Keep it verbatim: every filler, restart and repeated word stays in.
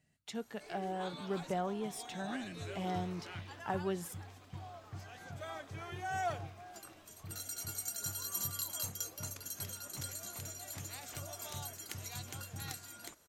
took a rebellious turn, and I was